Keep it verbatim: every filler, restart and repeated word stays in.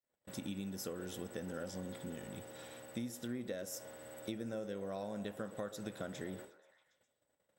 to eating disorders within the wrestling community. These three deaths, even though they were all in different parts of the country,